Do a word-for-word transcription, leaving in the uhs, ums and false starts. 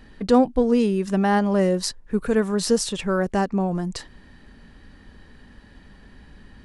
I don't believe the man lives who could have resisted her at that moment.